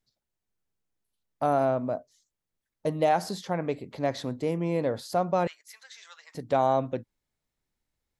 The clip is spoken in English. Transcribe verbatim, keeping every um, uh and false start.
Um, and Nasa's trying to make a connection with Damien or somebody. It seems like she's really into Dom, but